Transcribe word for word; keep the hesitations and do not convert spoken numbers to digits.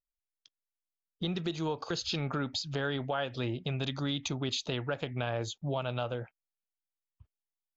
Individual Christian groups vary widely in the degree to which they recognize one another.